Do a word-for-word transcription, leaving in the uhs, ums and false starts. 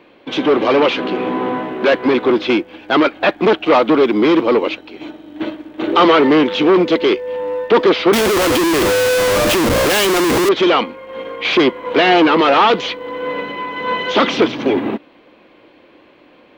তোর ভালোবাসাকে ব্ল্যাকমেল করেছি আমার একমাত্র আদরের মেয়ের ভালোবাসাকে। আমার মেয়ের জীবন থেকে তোকে সরিয়ে দেওয়ার জন্য যে প্ল্যান আমি করেছিলাম সেই প্ল্যান আমার আজ সাকসেসফুল।